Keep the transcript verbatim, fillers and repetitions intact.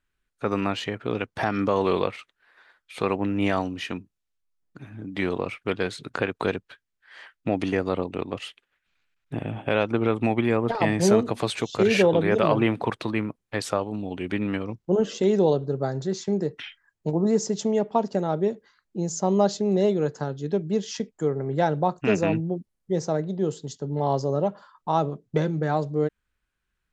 Kadınlar şey yapıyorlar ya, pembe alıyorlar. Sonra bunu niye almışım e, diyorlar. Böyle garip garip mobilyalar alıyorlar. E, herhalde biraz mobilya alırken Ya insanın bunun kafası çok şeyi de karışık oluyor. Ya olabilir da mi? alayım kurtulayım hesabı mı oluyor bilmiyorum. Bunun şeyi de olabilir bence. Şimdi mobilya seçimi yaparken abi insanlar şimdi neye göre tercih ediyor? Bir şık görünümü. Yani Hı baktığın hı. zaman bu mesela gidiyorsun işte mağazalara abi bembeyaz böyle